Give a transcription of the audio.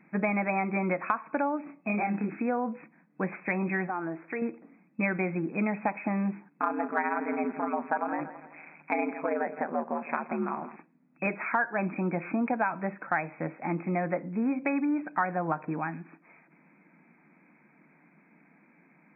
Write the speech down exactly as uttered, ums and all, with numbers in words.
have been abandoned at hospitals, in empty fields, with strangers on the street, near busy intersections, on the ground in informal settlements, and in toilets at local shopping malls. It's heart-wrenching to think about this crisis and to know that these babies are the lucky ones.